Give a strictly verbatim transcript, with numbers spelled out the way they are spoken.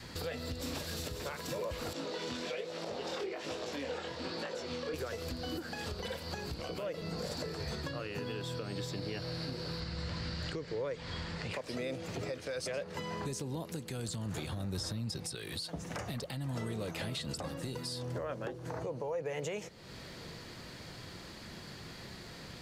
Right. Back. Right. That's it. We got it. Good boy. Oh yeah, a bit of swelling just in here. Good boy. Pop him in, head first. Got it. There's a lot that goes on behind the scenes at zoos and animal relocations like this. All right, mate. Good boy, Benji.